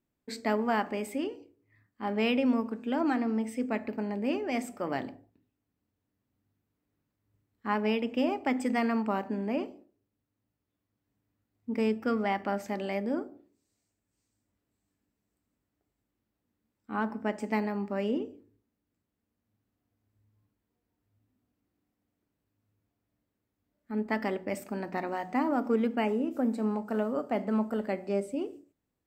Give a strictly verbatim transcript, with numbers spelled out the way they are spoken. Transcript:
Stove ఆపేసి ఆ వేడి మూకుట్లో మనం మిక్సీ పట్టుకున్నది వేసుకోవాలి. ఆ వేడికే పచ్చిదనం పోతుంది, ఇంకా ఎక్కువ వేప అవసరం లేదు. ఆకు పచ్చిదనం పోయి అంతా కలిపేసుకున్న తర్వాత ఒక ఉల్లిపాయ కొంచెం ముక్కలు పెద్ద ముక్కలు కట్ చేసి